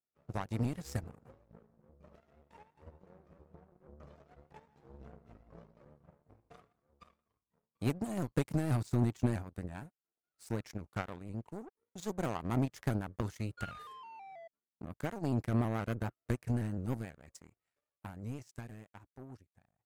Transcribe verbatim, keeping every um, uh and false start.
Vladimir Zeman. Jedného pekného slnečného dňa slečnú Karolínku zobrala mamička na blží trh. No Karolínka mala rada pekné nové veci a nie staré a použité.